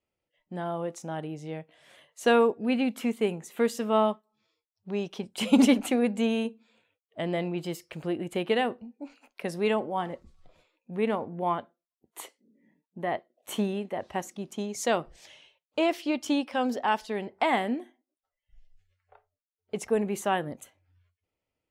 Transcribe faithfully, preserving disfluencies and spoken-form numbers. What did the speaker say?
No, it's not easier. So we do two things. First of all, we could change it to a D, and then we just completely take it out because we don't want it. We don't want that T, that pesky T. So if your T comes after an N, it's going to be silent.